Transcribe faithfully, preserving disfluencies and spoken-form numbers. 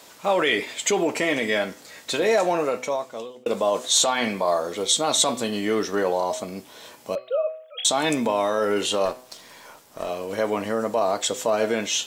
Howdy, it's Tubal Cain again. Today I wanted to talk a little bit about sine bars. It's not something you use real often, but sine bar is, uh, uh, we have one here in a box, a five inch